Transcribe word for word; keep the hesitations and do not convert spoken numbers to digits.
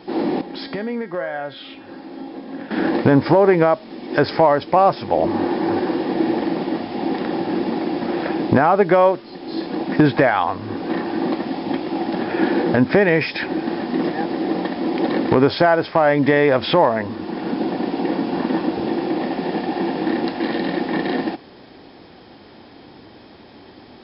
skimming the grass, then floating up as far as possible. Now the goat is down and finished with a satisfying day of soaring.